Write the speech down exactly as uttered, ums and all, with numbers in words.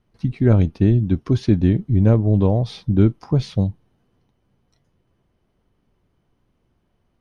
Particularité de posséder une abondance de poissons.